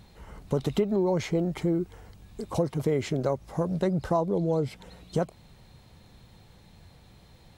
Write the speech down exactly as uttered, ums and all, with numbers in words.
But they didn't rush into cultivation. Their big problem was get